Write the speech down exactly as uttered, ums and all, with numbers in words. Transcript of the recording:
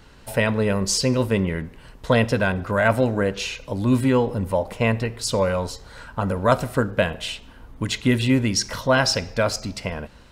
family-owned single vineyard planted on gravel-rich, alluvial and volcanic soils on the Rutherford Bench, which gives you these classic dusty tannins.